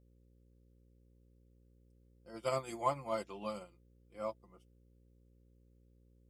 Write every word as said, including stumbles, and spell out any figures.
There is only one way to learn: the alchemist.